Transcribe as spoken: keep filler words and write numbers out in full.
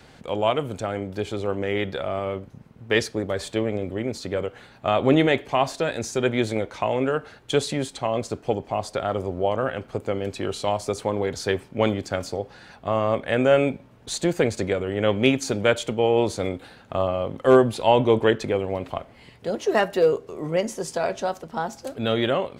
A lot of Italian dishes are made uh, basically by stewing ingredients together. Uh, when you make pasta, instead of using a colander, just use tongs to pull the pasta out of the water and put them into your sauce. That's one way to save one utensil. Um, and then stew things together. You know, meats and vegetables and uh, herbs all go great together in one pot. Don't you have to rinse the starch off the pasta? No, you don't.